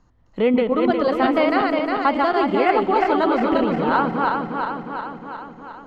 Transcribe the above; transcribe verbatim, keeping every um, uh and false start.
ரெண்டு குடும்பத்துல சண்டைனா அதுக்காக ஏழை கூட சொல்லாம சொல்றீங்களா?